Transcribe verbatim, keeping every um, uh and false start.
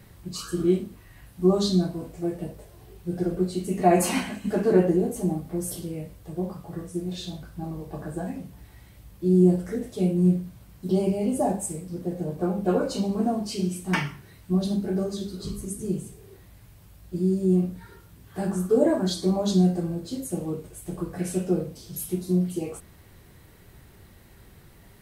учителей вложено вот в этот в эту рабочую тетрадь, которая дается нам после того, как урок завершен, как нам его показали. И открытки, они для реализации вот этого, того, того, чему мы научились там. Можно продолжить учиться здесь. И так здорово, что можно этому учиться вот с такой красотой, с таким текстом.